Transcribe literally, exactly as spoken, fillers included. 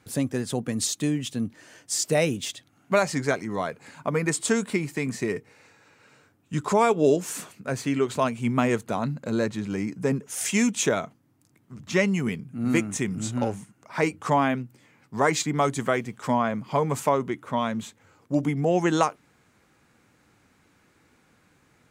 think that it's all been stooged and staged. Well, that's exactly right. I mean, there's two key things here. You cry wolf, as he looks like he may have done, allegedly, then future genuine mm, victims mm-hmm. of hate crime, racially motivated crime, homophobic crimes will be more reluctant